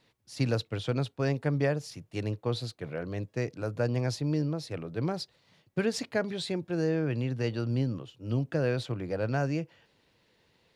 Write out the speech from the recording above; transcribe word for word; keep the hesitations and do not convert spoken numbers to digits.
Si las personas pueden cambiar, si tienen cosas que realmente las dañan a sí mismas y a los demás. Pero ese cambio siempre debe venir de ellos mismos. Nunca debes obligar a nadie